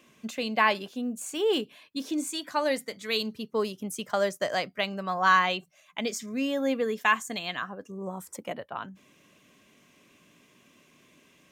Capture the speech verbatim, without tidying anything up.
trained eye, you can see you can see colors that drain people, you can see colors that like bring them alive, and it's really really fascinating. I would love to get it done.